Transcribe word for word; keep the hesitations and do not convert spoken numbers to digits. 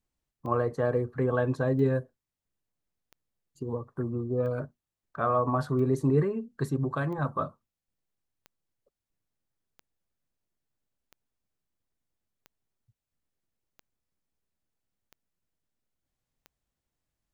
mulai cari freelance aja, si waktu juga. Kalau Mas Willy sendiri kesibukannya apa?